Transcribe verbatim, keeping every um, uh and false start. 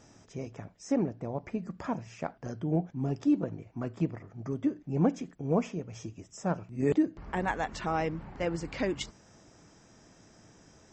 제강 셈라 대와 피그 파르샤 더도 마기버네 마기버 로드 니마치 모시에바시기 살 유드. And at that time there was a coach